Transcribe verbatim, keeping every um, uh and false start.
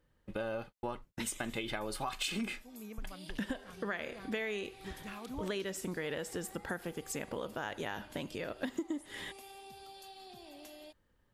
uh, what we spent eight hours watching. Right. Very latest and greatest is the perfect example of that. Yeah, thank you.